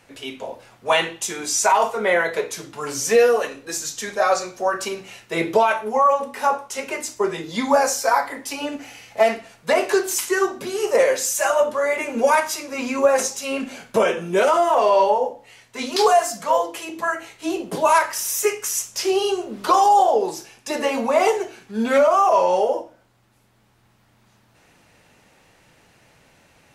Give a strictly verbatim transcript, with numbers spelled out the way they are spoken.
people went to South America, to Brazil, and this is two thousand fourteen. They bought World Cup tickets for the U S soccer team, and they could still be there celebrating, watching the U S team, but no! The U S goalkeeper, he blocked sixteen goals. Did they win? No!